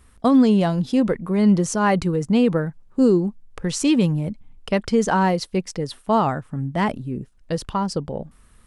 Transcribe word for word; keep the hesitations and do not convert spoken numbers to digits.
Only young Hubert grinned aside to his neighbor, who, perceiving it, kept his eyes fixed as far from that youth as possible.